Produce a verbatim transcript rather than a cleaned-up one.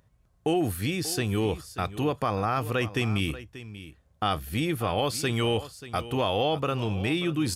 Ouvi, Senhor, a tua palavra e temi. Aviva, ó Senhor, a tua obra no meio dos